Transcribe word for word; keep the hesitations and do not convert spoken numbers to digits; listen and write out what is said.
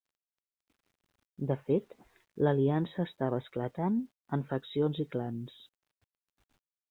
De fet, l'aliança estava esclatant en faccions i clans.